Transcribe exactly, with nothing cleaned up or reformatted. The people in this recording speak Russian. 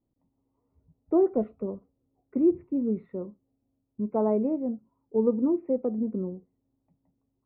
Только что Крицкий вышел. Николай Левин улыбнулся и подмигнул.